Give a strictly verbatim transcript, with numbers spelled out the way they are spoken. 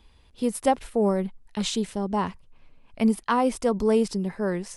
He had stepped forward as she fell back, and his eyes still blazed into hers.